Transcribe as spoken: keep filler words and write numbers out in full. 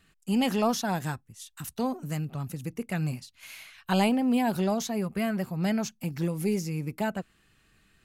Είναι γλώσσα αγάπης. Αυτό δεν το αμφισβητεί κανείς. Αλλά είναι μια γλώσσα η οποία ενδεχομένως εγκλωβίζει ειδικά τα